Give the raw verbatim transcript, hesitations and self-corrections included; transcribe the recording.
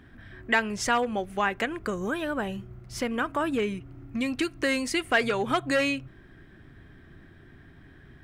Đằng sau một vài cánh cửa nha các bạn, xem nó có gì. Nhưng trước tiên ship phải dụ Huggy.